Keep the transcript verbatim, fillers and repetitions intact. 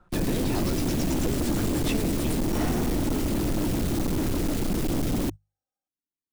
Today, however, things quickly change.